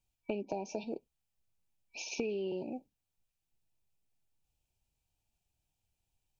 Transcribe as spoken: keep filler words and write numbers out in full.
Entonces, sí,